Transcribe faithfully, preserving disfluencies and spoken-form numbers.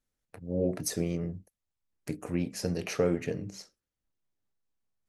war between the Greeks and the Trojans.